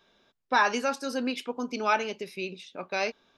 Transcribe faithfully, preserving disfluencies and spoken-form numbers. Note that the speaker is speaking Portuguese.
Pá, diz aos teus amigos para continuarem a ter filhos, ok?